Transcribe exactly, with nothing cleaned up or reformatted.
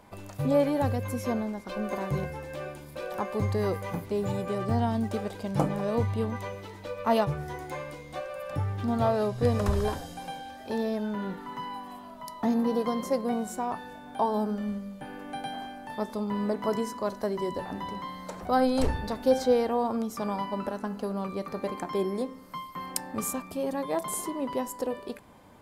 Ieri ragazzi sono andata a comprare appunto dei deodoranti perché non ne avevo più. Aia, non avevo più nulla e quindi di conseguenza ho fatto un bel po' di scorta di deodoranti. Poi già che c'ero mi sono comprata anche un olietto per i capelli. Mi sa che ragazzi mi piastrò i